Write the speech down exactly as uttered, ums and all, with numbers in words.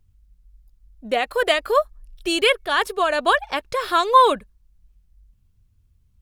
দেখো দেখো, তীরের কাছ বরাবর একটা হাঙর!